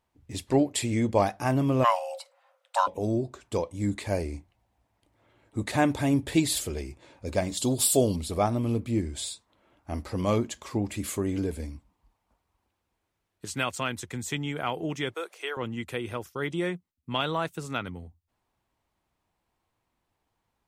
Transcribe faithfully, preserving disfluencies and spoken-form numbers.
is brought to you by animal aid dot org dot U K, who campaign peacefully against all forms of animal abuse and promote cruelty-free living. It's now time to continue our audiobook here on U K Health Radio, My Life as an Animal.